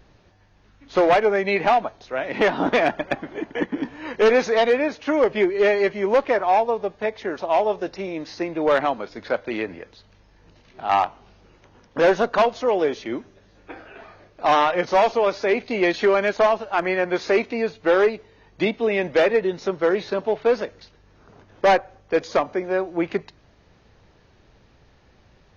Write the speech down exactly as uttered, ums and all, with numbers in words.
So why do they need helmets, right? It is, and it is true. If you if you look at all of the pictures, all of the teams seem to wear helmets except the Indians. Uh, there's a cultural issue. Uh, it's also a safety issue, and it's also, I mean, and the safety is very deeply embedded in some very simple physics. But that's something that we could